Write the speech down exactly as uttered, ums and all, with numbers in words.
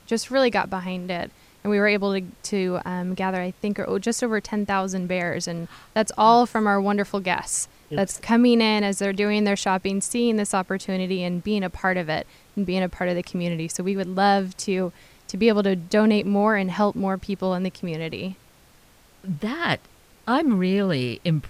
just really got behind it. And we were able to, to um, gather, I think, just over ten thousand bears. And that's all from our wonderful guests. Yep. That's coming in as they're doing their shopping, seeing this opportunity and being a part of it and being a part of the community. So we would love to, to be able to donate more and help more people in the community. That, I'm really impressed.